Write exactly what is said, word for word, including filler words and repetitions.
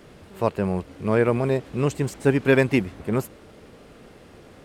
Foarte mult. Noi români nu știm să fim preventivi, că nu